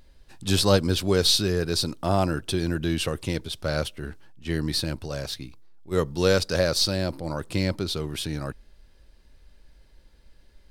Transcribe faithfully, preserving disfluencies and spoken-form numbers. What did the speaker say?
Just like Miz West said, it's an honor to introduce our campus pastor, Jeremy Sampolaski. We are blessed to have Samp on our campus overseeing our